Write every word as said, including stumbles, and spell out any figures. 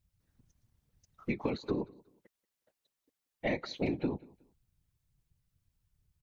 equals to x into